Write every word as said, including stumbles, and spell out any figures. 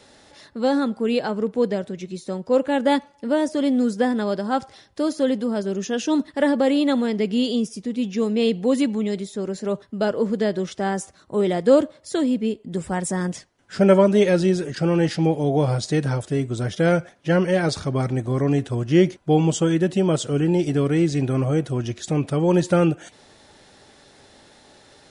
و همکاری اروپا در تاجیکستان کار کرده و از سال نوزده نود و هفت تا سال دو هزار و شش رهبری نمایندگی انستیتوت جامعه باز بنیاد سوروس را بر عهده داشته است. اویلادور صاحب دو فرزند. شنونده عزیز، چنان شما آگاه هستید هفته گذشته جمعی از خبرنگاران تاجیک با مساعدت مسئولین اداره زندانهای تاجیکستان توانستند